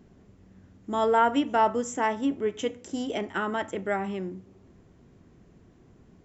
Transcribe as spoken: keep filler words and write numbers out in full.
Moulavi Babu Sahib, Richard Kee and Ahmad Ibrahim.